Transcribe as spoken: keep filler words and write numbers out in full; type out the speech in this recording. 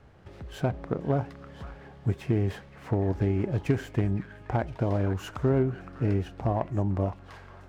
separately, which is for the adjusting pack dial screw, is part number